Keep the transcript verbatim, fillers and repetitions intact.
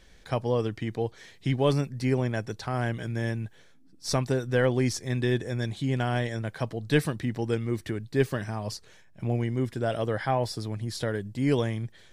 a couple other people. He wasn't dealing at the time, and then something, their lease ended, and then he and I and a couple different people then moved to a different house. And when we moved to that other house is when he started dealing.